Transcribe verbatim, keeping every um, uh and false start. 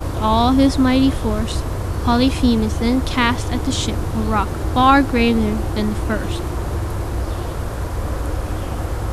all his mighty force, Polyphemus then cast at the ship a rock far greater than the first.